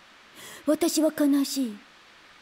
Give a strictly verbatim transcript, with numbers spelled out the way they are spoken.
私は悲しい。